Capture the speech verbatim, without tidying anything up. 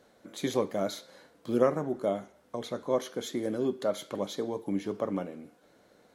Si és el cas, podrà revocar els acords que siguen adoptats per la seua Comissió Permanent.